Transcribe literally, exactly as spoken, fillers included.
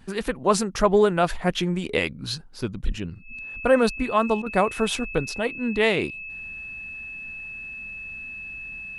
"As if it wasn't trouble enough hatching the eggs," said the pigeon. "But I must be on the lookout for serpents night and day."